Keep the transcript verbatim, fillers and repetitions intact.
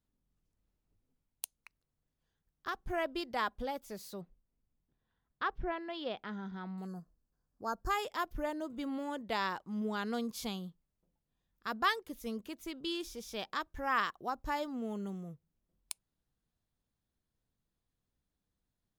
Aprɛ bi da plɛte so. Aprɛ no yɛ ahahammono. Wɔapae aprɛ no bi mu da mmuano nkyɛn. Aba nketenkete bi hyehyɛ aprɛ a wɔapae mu no mu.